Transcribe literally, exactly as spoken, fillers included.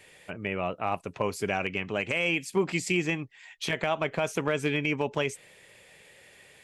Maybe I'll, I'll have to post it out again. Be like, hey, it's spooky season. Check out my custom Resident Evil place.